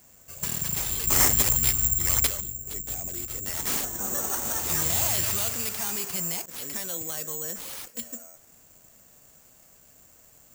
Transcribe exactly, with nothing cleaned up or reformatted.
Yes, welcome to Comedy Connect. Kind of libelous.